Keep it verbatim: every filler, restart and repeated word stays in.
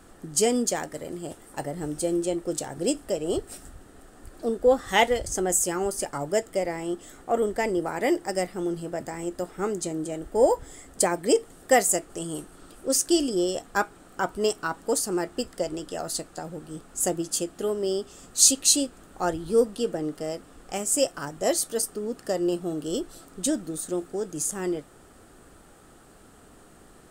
जन जागरण है। अगर हम जन जन को जागृत करें, उनको हर समस्याओं से अवगत कराएं और उनका निवारण अगर हम उन्हें बताएं तो हम जन जन को जागृत कर सकते हैं। उसके लिए आप अपने आप को समर्पित करने की आवश्यकता होगी। सभी क्षेत्रों में शिक्षित और योग्य बनकर ऐसे आदर्श प्रस्तुत करने होंगे जो दूसरों को दिशा